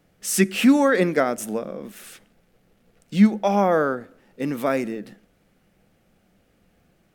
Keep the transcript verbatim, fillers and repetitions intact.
secure in God's love, you are invited.